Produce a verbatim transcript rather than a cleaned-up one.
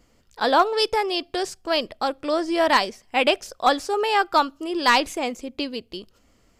Along with a need to squint or close your eyes, headaches also may accompany light sensitivity.